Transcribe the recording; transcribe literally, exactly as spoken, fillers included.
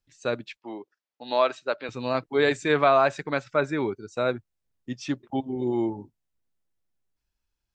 sabe? Tipo, uma hora você tá pensando numa coisa, aí você vai lá e você começa a fazer outra, sabe? E tipo,